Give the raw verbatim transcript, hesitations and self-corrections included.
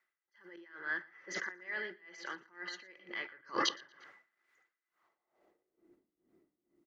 Tabayama is primarily based on forestry and agriculture.